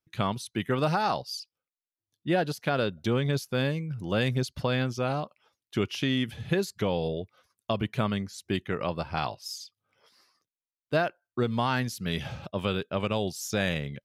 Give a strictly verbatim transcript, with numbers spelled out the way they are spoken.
become Speaker of the House. Yeah, just kind of doing his thing, laying his plans out to achieve his goal of becoming Speaker of the House. That reminds me of, a, of an old saying.